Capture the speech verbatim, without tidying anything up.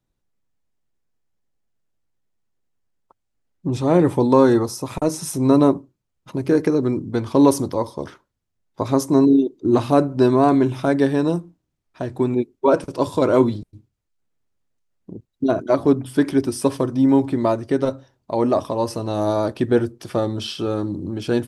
مش عارف والله، بس حاسس ان انا احنا كده كده بن... بنخلص متأخر. فحاسس ان انا لحد ما اعمل حاجة هنا هيكون الوقت اتأخر قوي. لا، اخد فكرة السفر دي ممكن بعد كده اقول لا خلاص انا كبرت، فمش مش هينفع